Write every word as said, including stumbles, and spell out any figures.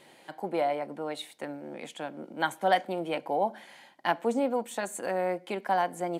Na Kubie, jak byłeś w tym jeszcze nastoletnim wieku, a później był przez y, kilka lat Zenit